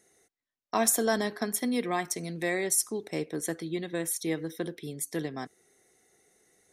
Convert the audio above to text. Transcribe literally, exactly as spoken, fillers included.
Arcelana continued writing in various school papers at the University of the Philippines Diliman.